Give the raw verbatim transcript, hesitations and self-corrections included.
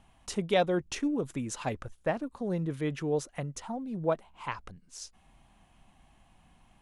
together two of these hypothetical individuals and tell me what happens.